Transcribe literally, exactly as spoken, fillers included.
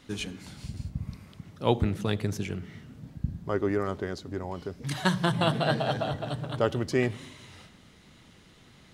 Incision. Open flank incision. Michael, you don't have to answer if you don't want to. Doctor Mateen?